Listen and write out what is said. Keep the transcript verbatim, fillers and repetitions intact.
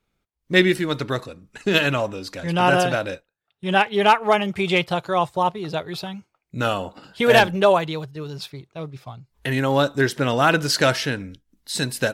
Maybe if you went to Brooklyn and all those guys, but that's a, about it. You're not you're not running P J Tucker off floppy. Is that what you're saying? No, he would and, have no idea what to do with his feet. That would be fun. And you know what? There's been a lot of discussion since that